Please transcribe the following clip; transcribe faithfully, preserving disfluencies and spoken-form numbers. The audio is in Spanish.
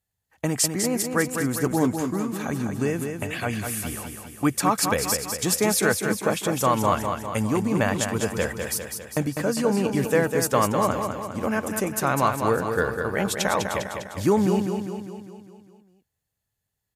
and experience breakthroughs that will improve how you live and how you feel. With Talkspace, just answer a few questions online, and you'll be matched with a therapist. And because you'll meet your therapist online, you don't have to take time off work or arrange childcare. You'll meet